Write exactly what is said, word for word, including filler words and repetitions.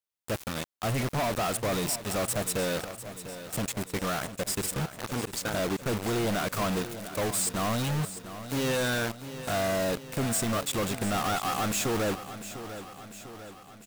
Definitely. I think a part of that as well is, is Arteta essentially figuring out their system. Uh, we played Willian at a kind of false nine. Yeah. Uh, couldn't see much logic in that. I, I, I'm sure they're